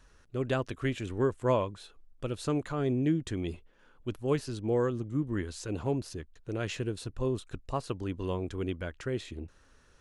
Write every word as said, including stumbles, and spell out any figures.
No doubt the creatures were frogs, but of some kind new to me, with voices more lugubrious and homesick than I should have supposed could possibly belong to any batrachian.